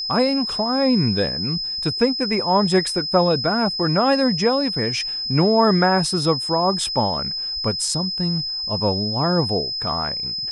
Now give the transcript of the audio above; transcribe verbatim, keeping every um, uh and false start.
I incline, then, to think that the objects that fell at Bath were neither jellyfish nor masses of frog spawn, but something of a larval kind.